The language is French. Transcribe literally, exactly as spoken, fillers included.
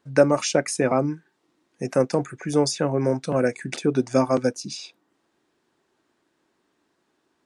Dharmakshakseram est un temple plus ancien remontant à la culture de Dvaravati.